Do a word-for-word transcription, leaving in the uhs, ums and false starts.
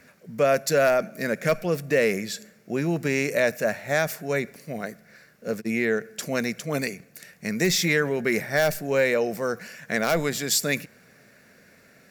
But uh, in a couple of days, we will be at the halfway point of the year twenty twenty. And this year will be halfway over. And I was just thinking,